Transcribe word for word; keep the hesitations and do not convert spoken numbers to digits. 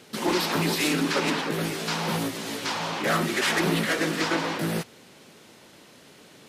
Kunst und die Seelen vernichten. Wir haben die Geschwindigkeit entwickelt,